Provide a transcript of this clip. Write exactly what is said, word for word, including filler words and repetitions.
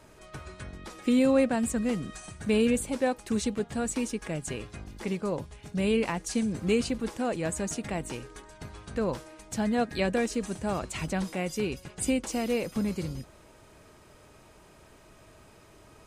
브이오에이 방송은 매일 새벽 두 시부터 세 시까지, 그리고 매일 아침 네 시부터 여섯 시까지, 또 저녁 여덟 시부터 자정까지 세 차례 보내드립니다.